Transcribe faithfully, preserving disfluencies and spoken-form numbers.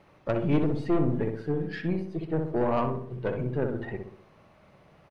Bei jedem Szenenwechsel schließt sich der Vorhang und dahinter wird hell.